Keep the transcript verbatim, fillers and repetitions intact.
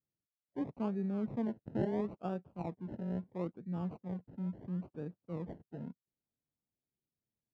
This coordination of players are traditional for the national team since their first form.